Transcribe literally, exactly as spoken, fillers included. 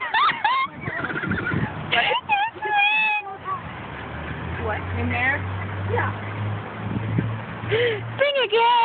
What? In there? Yeah. Sing again!